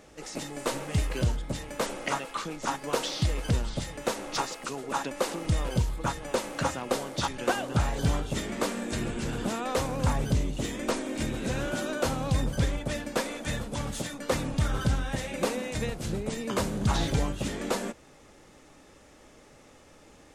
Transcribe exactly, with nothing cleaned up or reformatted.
Sexy moves maker and a crazy rump shaker. Just go with the flow, cause I want you to know. I want you to know. I need you to know. Baby, baby, won't you be mine? Baby, please. I want you.